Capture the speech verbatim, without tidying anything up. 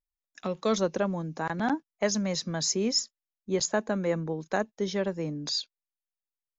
El cos de tramuntana és més massís i està també envoltat de jardins.